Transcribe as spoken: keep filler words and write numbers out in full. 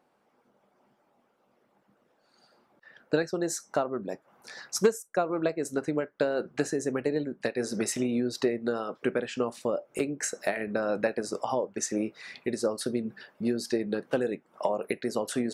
The next one is carbon black. So this carbon black is nothing but uh, this is a material that is basically used in uh, preparation of uh, inks, and uh, that is how basically it is also been used in uh, coloring, or it is also used